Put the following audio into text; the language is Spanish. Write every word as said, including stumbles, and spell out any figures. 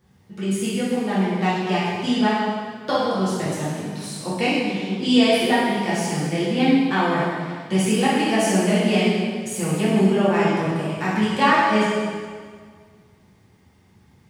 El principio fundamental que activa todos los pensamientos, ¿ok? Y es la aplicación del bien. Ahora, decir la aplicación del bien se oye muy global, porque aplicar es